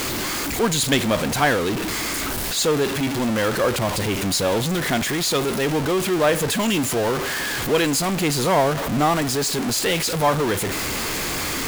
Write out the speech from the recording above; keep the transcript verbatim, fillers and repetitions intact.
or just make them up entirely, so that people in America are taught to hate themselves and their country, so that they will go through life atoning for what in some cases are non-existent mistakes of our horrific